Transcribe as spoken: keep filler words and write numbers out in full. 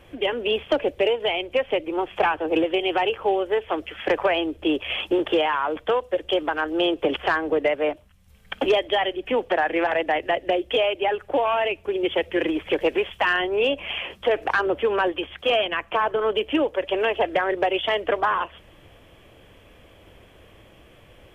Abbiamo visto che per esempio si è dimostrato che le vene varicose sono più frequenti in chi è alto, perché banalmente il sangue deve viaggiare di più per arrivare dai, dai, dai piedi al cuore, quindi c'è più rischio che ristagni, cioè hanno più mal di schiena, cadono di più perché noi che abbiamo il baricentro basso